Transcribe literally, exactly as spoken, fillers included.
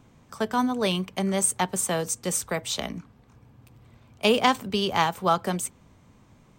Click on the link in this episode's description. A F B F welcomes